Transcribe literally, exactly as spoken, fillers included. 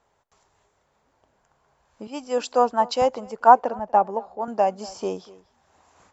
видео что означает индикатор на табло хонда одиссей